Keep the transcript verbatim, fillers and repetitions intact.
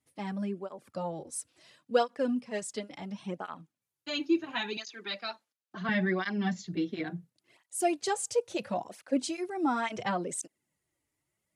family wealth goals. Welcome, Kirsten and Heather. Thank you for having us, Rebecca. Hi, everyone. Nice to be here. So just to kick off, could you remind our listeners